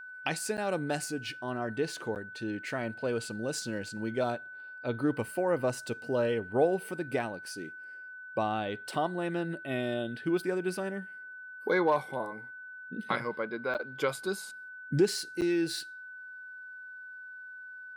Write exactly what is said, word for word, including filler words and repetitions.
I sent out a message on our Discord to try and play with some listeners, and we got a group of four of us to play Roll for the Galaxy by Tom Lehman and who was the other designer? Huihua Huang. I hope I did that justice. This is